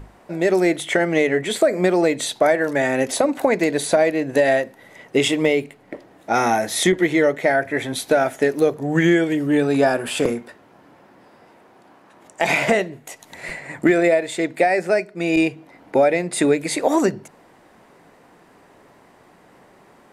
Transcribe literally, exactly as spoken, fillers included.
Middle-aged Terminator, just like middle-aged Spider-Man, at some point they decided that they should make uh, superhero characters and stuff that look really, really out of shape. And really out of shape guys like me bought into it. You see all the